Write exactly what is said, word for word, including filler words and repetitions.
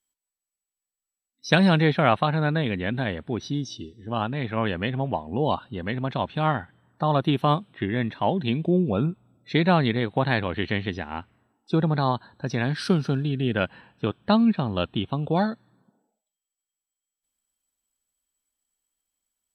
想想这事儿啊，发生在那个年代也不稀奇，是吧？那时候也没什么网络，也没什么照片，到了地方只认朝廷公文，谁知道你这个郭太守是真是假？就这么着，他竟然顺顺利利的就当上了地方官。